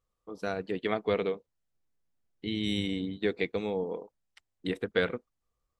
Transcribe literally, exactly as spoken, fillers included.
O sea, yo, yo me acuerdo y yo que como, ¿y este perro?